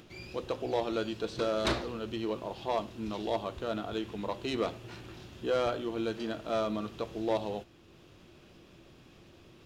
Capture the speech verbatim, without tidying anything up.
واتقوا الله الذي تساءلون به والأرحام إن الله كان عليكم رقيبا يا أيها الذين آمنوا اتقوا الله